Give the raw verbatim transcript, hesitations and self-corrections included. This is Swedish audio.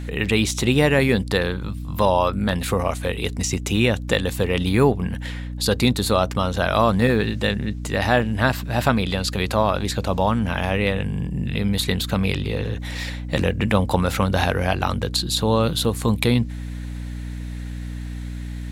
registrerar ju inte vad människor har för etnicitet eller för religion. Så att det är inte så att man säger, ja ah, nu, det, det här, den här, här familjen ska vi ta, vi ska ta barnen här, här är en, en muslimsk familj eller de kommer från det här och det här landet. Så, så funkar ju inte.